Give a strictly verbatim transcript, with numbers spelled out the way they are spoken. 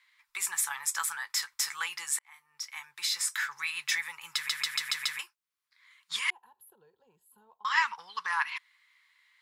business owners, doesn't it, to, to leaders and ambitious, career-driven individuals? Yeah, absolutely. So I am all about